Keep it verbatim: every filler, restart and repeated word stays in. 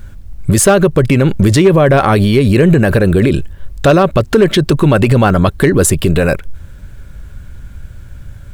விசாகப்பட்டினம், விஜயவாடா ஆகிய இரண்டு நகரங்களில் தலா பத்து லட்சத்துக்கும் அதிகமான மக்கள் வசிக்கின்றனர்.